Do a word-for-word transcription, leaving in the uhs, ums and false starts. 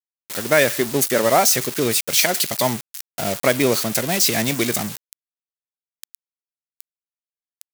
Когда я был в первый раз, я купил эти перчатки, потом э, пробил их в интернете, и они были там